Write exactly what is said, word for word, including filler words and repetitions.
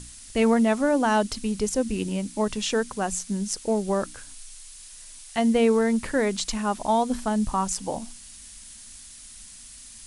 They were never allowed to be disobedient or to shirk lessons or work, and they were encouraged to have all the fun possible.